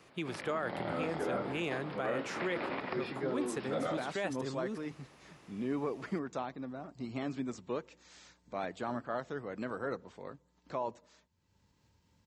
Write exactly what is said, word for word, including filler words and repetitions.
He was dark and handsome, and by a trick of coincidence was dressed in likely knew what we were talking about. He hands me this book by John MacArthur, who I'd never heard of before, called